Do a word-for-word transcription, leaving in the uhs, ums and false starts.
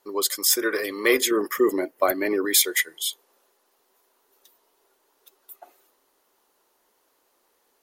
and was considered a major improvement by many researchers.